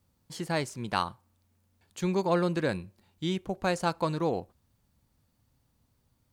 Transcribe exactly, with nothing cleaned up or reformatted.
시사했습니다. 중국 언론들은 이 폭발 사건으로